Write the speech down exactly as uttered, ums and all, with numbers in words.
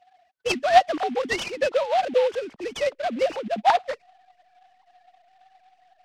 И поэтому будущий договор должен включать проблему запасов